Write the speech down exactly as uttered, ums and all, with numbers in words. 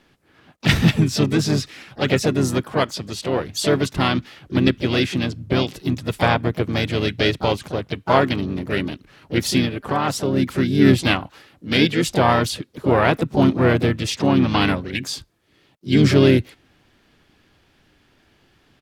And so this is, like I said, this is the crux of the story. Service time manipulation is built into the fabric of Major League Baseball's collective bargaining agreement. We've seen it across the league for years now. Major stars who are at the point where they're destroying the minor leagues, usually